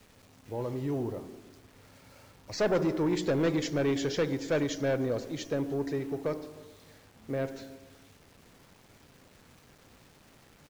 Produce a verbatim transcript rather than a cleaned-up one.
valami jóra. A szabadító Isten megismerése segít felismerni az Isten pótlékokat, mert